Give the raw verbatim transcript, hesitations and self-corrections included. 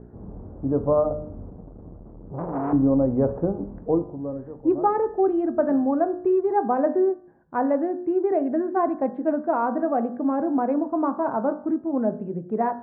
இவ்வாறு கூறியிருப்பதன் மூலம் தீவிர வலது அல்லது தீவிர இடதுசாரி கட்சிகளுக்கு ஆதரவு அளிக்குமாறு மறைமுகமாக அவர் குறிப்பு உணர்த்தியிருக்கிறார்.